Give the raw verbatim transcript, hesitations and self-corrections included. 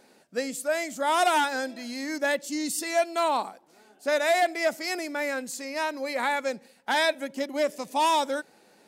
These things write I unto you, that ye sin not. Said, and if any man sin, we have an advocate with the Father.